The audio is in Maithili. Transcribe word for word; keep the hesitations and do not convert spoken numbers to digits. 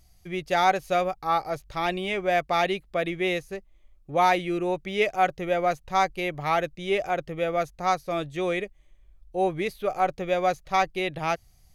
विचारसभ आ स्थानीय व्यापारिक परिवेश वा यूरोपीय अर्थव्यवस्था के भारतीय अर्थव्यवस्था सँ जोड़ि ओ विश्व अर्थव्यवस्था के ढाँचा